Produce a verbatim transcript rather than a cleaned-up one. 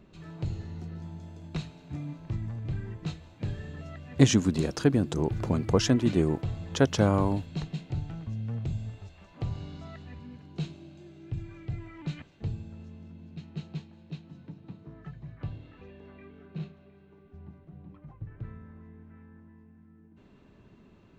Et je vous dis à très bientôt pour une prochaine vidéo. Ciao ciao!